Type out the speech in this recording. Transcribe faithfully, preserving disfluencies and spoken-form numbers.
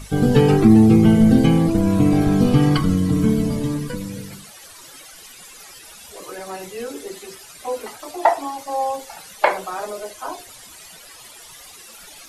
What we're going to want to do is just poke a couple small holes in the bottom of the cup.